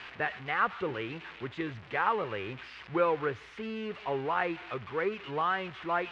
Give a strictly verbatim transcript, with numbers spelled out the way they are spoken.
that Naphtali, which is Galilee, will receive a light, a great light